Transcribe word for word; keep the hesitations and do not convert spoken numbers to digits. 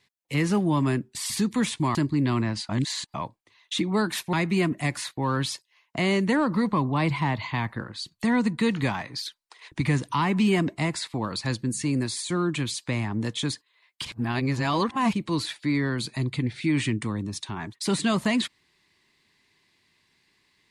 is a woman, super smart, simply known as Unso. She works for I B M X-Force, and they're a group of white hat hackers. They're the good guys because I B M X-Force has been seeing this surge of spam that's just knowing is out by people's fears and confusion during this time. So, Snow, thanks.